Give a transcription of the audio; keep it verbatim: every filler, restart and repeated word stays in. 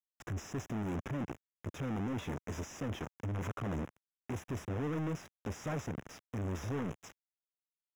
consistently intent, determination is essential in overcoming. It's this willingness, decisiveness, and resilience